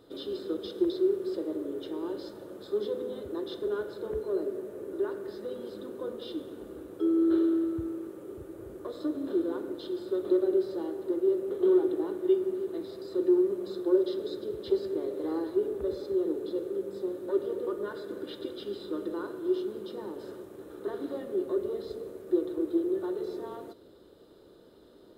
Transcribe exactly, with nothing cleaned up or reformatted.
Číslo čtyři, severní část, služebně na čtrnáctou kolej. Vlak zde jízdu končí. Osobní vlak číslo devadesát devět nula dva Link S sedm společnosti České dráhy ve směru Řepnice odjed od nástupiště číslo dva jižní část. Pravidelný odjezd pět hodin padesát